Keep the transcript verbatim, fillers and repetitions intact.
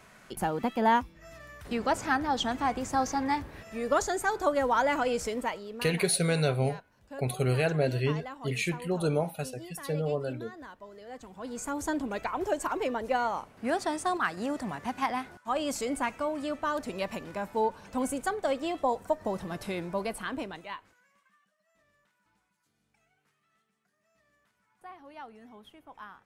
就得㗎啦。如果產後想快啲收身呢？如果想收肚嘅話咧，可以選擇以。Quelques semaines avant, contre le Real Madrid, il chute lourdement face à Cristiano Ronaldo. 布料咧仲可以收身同埋減退橙皮紋㗎。如果想收埋腰同埋 pat pat 咧，可以選擇高腰包臀嘅平腳褲，同時針對腰部、腹部同埋臀部嘅橙皮紋㗎。真係好柔軟，好舒服啊！